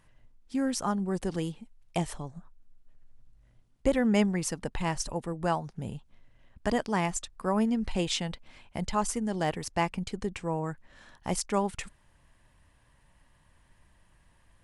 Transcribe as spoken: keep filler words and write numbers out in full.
Yours unworthily, Ethel. Bitter memories of the past overwhelmed me, but at last, growing impatient and tossing the letters back into the drawer, I strove to